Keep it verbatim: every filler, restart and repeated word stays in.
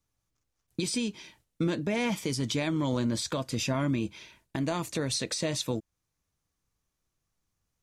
You see, Macbeth is a general in the Scottish army, and after a successful